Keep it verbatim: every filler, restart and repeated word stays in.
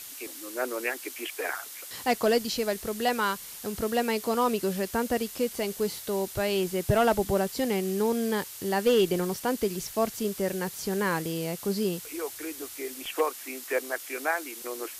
che non hanno neanche più speranza. Ecco, lei diceva il problema è un problema economico, c'è tanta ricchezza in questo paese, però la popolazione non la vede nonostante gli sforzi internazionali, è così? Io credo che gli sforzi internazionali, nonostante